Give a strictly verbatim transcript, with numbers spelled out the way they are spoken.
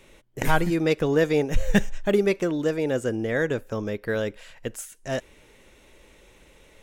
how do you make a living? How do you make a living as a narrative filmmaker? Like it's. Uh,